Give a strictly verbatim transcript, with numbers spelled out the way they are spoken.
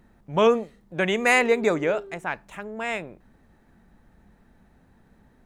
มึงเดี๋ยวนี้แม่เลี้ยงเดี่ยวเยอะไอสัตว์ช่างแม่ง